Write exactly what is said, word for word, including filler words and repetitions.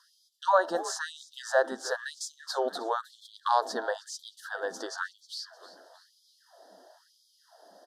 All I can say is that it's an excellent tool to work with the Ultimate Infinite designers.